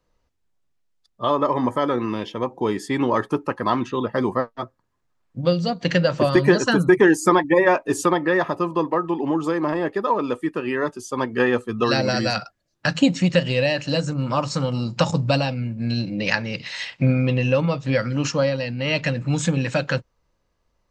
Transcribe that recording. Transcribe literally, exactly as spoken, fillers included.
اه لا هم فعلا شباب كويسين، وارتيتا كان عامل شغل حلو فعلا. بالظبط كده، تفتكر فمثلا تفتكر السنه الجايه السنه الجايه هتفضل برضو الامور زي ما هي كده، ولا في تغييرات السنه الجايه في الدوري لا لا الانجليزي؟ لا، اكيد في تغييرات، لازم ارسنال تاخد بالها من يعني من اللي هم بيعملوه شويه، لان هي كانت الموسم اللي فات كانت